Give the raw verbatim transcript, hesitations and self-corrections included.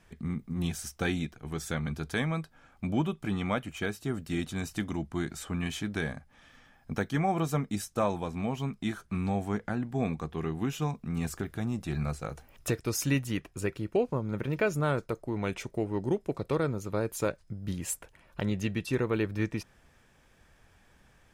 не состоит в эс эм Entertainment, будут принимать участие в деятельности группы Sonyeoside. Таким образом и стал возможен их новый альбом, который вышел несколько недель назад. Те, кто следит за кей-попом, наверняка знают такую мальчуковую группу, которая называется Beast. Они дебютировали в две тысячи